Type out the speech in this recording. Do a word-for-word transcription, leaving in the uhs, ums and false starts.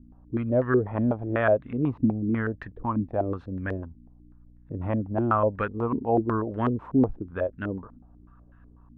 We never have had anything near to twenty thousand men, and have now but little over one-fourth of that number.